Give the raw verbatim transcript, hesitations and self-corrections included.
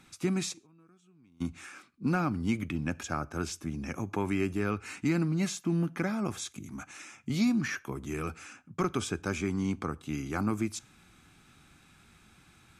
S těmi si on rozumí. Nám nikdy nepřátelství neopověděl, jen městům královským. Jim škodil, proto se tažení proti Janovic